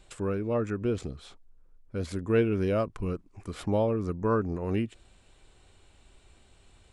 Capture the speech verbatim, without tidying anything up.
for a larger business, as the greater the output, the smaller the burden on each